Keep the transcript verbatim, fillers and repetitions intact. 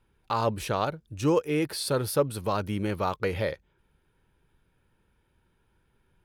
آبشار جو ایک سرسبز وادی میں واقع ہے۔